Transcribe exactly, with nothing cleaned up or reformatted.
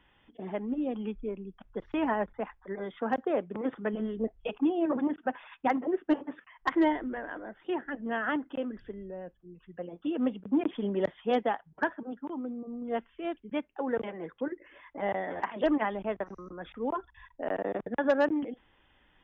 الأهمية اللي اللي تقدر فيها صحة الشهداء بالنسبة للمساكنين وبالنسبة يعني بالنسبة للناس. احنا صحيح عندنا عام كامل في في البلدية ما جبدناش الملف هذا برغم هو من الملفات ذات أولوية من الكل. أحجمنا على هذا المشروع نظرا